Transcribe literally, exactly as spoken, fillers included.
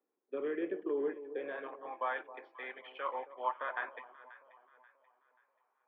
The radiative fluid in an automobile is a mixture of water and air.